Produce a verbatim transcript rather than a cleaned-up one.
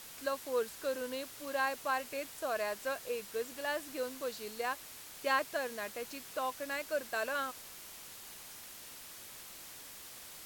कितलो फोर्स करूनय पुराय पार्टेंत सोऱ्याचो एकच ग्लास घेवन बशिल्ल्या त्या तरणाट्याची तोखणाय करतालों हांव.